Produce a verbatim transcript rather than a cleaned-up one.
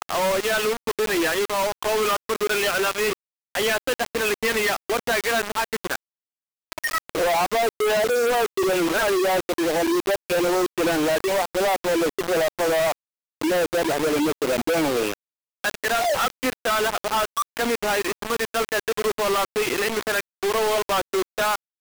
أو يا لولو يا يبغى قول الأمر الإعلامي أي تدخل الجنية وتأجل معكنا وعباد يا رجال الهاي يا رجال يقتل ويقتل لا جوا ولا ولا كذا ولا لا يدري على المسرح بينه أنا أفكر على كم هاي اسمه ذلك تدرس ولا في العلم كان كورة ولا